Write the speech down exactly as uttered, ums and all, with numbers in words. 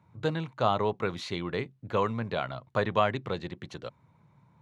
ദനൽ കാറോ പ്രവിശ്യയുടെ ഗവൺമെന്റാണ് പരിപാടി പ്രചരിപ്പിച്ചത്.